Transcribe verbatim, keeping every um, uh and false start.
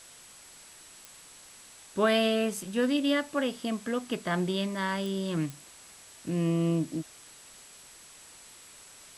Pues yo diría, por ejemplo, que también hay, mm,